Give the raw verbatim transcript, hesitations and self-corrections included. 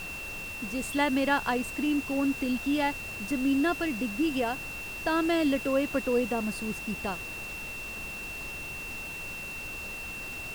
जिसलै मेरा ice cream cone ति'लकियै जमीना पर डिग्गी गेआ तां में लटोए पटोए दा मसूस कीता।